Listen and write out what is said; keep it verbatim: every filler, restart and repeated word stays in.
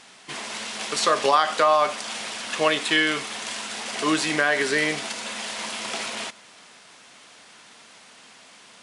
This is our Black Dog twenty-two Uzi magazine.